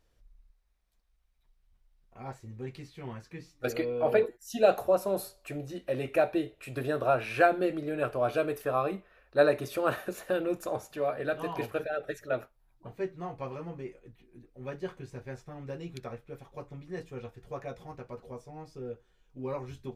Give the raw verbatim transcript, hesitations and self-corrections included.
Ah, c'est une bonne question. Est-ce que si- Parce que, en euh, fait, si la croissance, tu me dis, elle est capée, tu ne deviendras jamais millionnaire, tu n'auras jamais de Ferrari, là, la question, c'est un autre sens, tu vois. Et là, non, peut-être que en je fait, préfère être esclave. en fait, non, pas vraiment, mais tu- on va dire que ça fait un certain nombre d'années que tu n'arrives plus à faire croître ton business. Tu vois, genre fait trois quatre ans, t'as pas de croissance, euh, ou alors juste